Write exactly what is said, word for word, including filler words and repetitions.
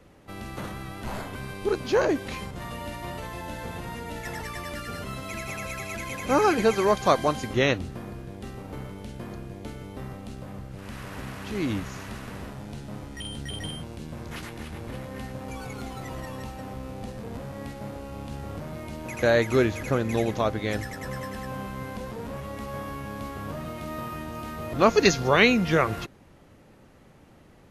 What a joke! Ah, because the rock type once again. Jeez. Okay, good, he's becoming normal type again. Enough of this rain junk!